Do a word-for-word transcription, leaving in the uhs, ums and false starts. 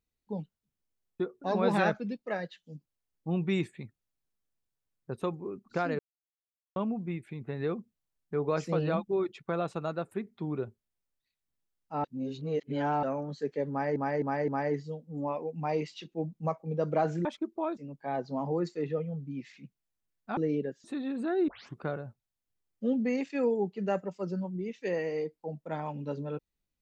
Algo um rápido e prático. Um bife. Eu sou, cara, Sim. eu amo bife, entendeu? Eu gosto de fazer Sim. algo tipo relacionado à fritura. Ah, então você quer mais, mais, mais, mais um, um, mais tipo uma comida brasileira, Acho que pode. assim, no caso, um arroz, feijão e um bife. Ah, Leiras. Se dizer isso, cara. Um bife, o que dá pra fazer no bife é comprar um das melhores